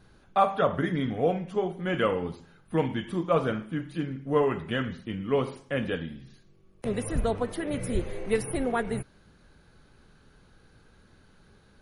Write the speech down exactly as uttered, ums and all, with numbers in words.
After bringing home twelve medals from the two thousand fifteen World Games in Los Angeles. This is the opportunity. We've seen what this